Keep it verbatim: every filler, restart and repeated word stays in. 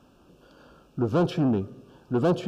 Le vingt-huit mai. Le vingt-huit